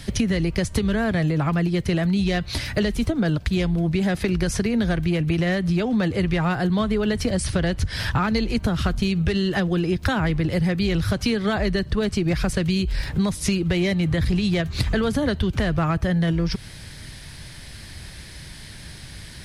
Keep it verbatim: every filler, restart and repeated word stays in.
ذلك استمرارا للعملية الأمنية التي تم القيام بها في القصرين غربي البلاد يوم الأربعاء الماضي، والتي أسفرت عن الإطاحة بال أو الإيقاع بالإرهابي الخطير رائد التواتي بحسب نص بيان الداخلية. الوزارة تابعت أن اللجوء